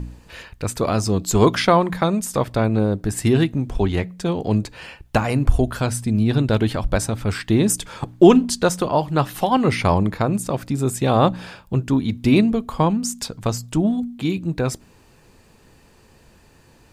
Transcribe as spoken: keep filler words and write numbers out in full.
Dass du also zurückschauen kannst auf deine bisherigen Projekte und dein Prokrastinieren dadurch auch besser verstehst und dass du auch nach vorne schauen kannst auf dieses Jahr und du Ideen bekommst, was du gegen das